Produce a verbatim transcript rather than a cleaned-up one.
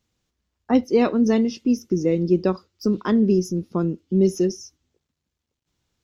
Als er und seine Spießgesellen jedoch zum Anwesen von Misses